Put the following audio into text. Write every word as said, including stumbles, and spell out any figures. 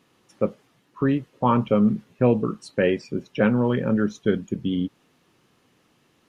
The prequantum Hilbert space is generally understood to be